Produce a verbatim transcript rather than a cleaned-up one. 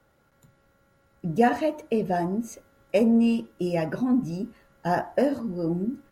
Gareth Evans est né et a grandi à Irwell,